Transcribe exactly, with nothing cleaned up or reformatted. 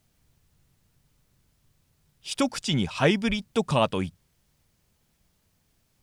一口にハイブリッドカーといって